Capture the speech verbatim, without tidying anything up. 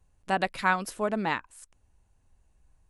that accounts for the mask.